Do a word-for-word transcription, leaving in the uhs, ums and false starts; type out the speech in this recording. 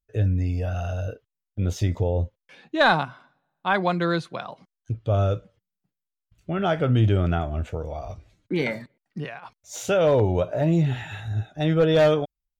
in the uh, in the sequel. Yeah, I wonder as well. But we're not going to be doing that one for a while. Yeah. Yeah. So, any anybody out